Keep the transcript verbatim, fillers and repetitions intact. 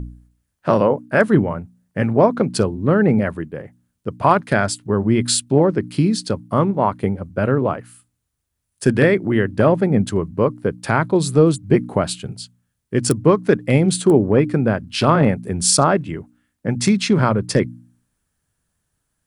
Hello, everyone, and welcome to Learning Every Day, the podcast where we explore the keys to unlocking a better life. Today, we are delving into a book that tackles those big questions. It's a book that aims to awaken that giant inside you and teach you how to take